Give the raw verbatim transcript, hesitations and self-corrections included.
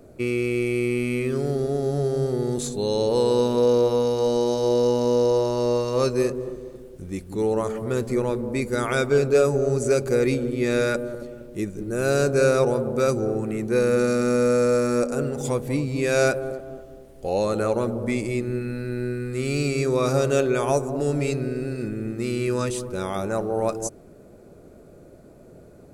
صاد ذكر رحمة ربك عبده زكريا إذ نادى ربه نداء خفيا قال رب إني وهن العظم مني واشتعل الرأس